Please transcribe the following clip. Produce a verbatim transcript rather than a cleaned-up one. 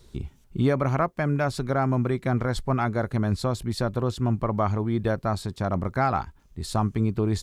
Ia berharap Pemda segera memberikan respon agar Kemensos bisa terus memperbaharui data secara berkala. Di samping itu,